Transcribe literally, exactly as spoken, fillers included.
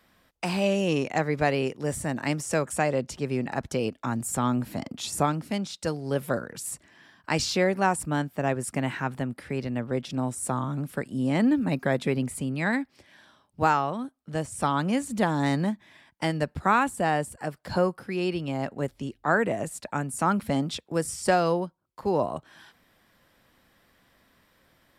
Hey, everybody. Listen, I'm so excited to give you an update on Songfinch. Songfinch delivers. I shared last month that I was going to have them create an original song for Ian, my graduating senior. Well, the song is done, and the process of co-creating it with the artist on Songfinch was so cool.